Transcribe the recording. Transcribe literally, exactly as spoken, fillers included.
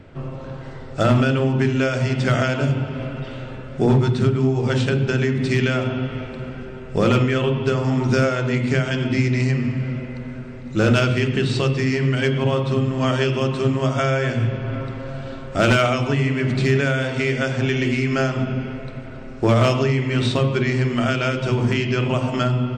آمنوا بالله تعالى وابتلوا أشد الابتلاء ولم يردهم ذلك عن دينهم. لنا في قصتهم عبرة وعظة وآية على عظيم ابتلاء أهل الإيمان وعظيم صبرهم على توحيد الرحمن.